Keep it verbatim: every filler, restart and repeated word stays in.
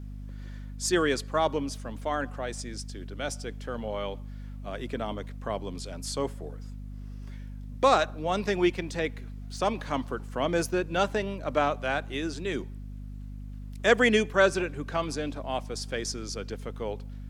Syria's problems, from foreign crises to domestic turmoil, uh, economic problems, and so forth. But one thing we can take some comfort from is that nothing about that is new. Every new president who comes into office faces a difficult